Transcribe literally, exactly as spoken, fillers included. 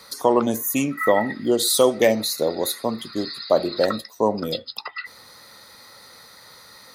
Colony theme song "You're So Gangsta" was contributed by the band Chromeo.